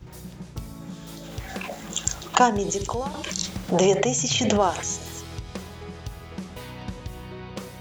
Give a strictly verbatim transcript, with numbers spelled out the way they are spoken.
Comedy Club две тысячи двадцать.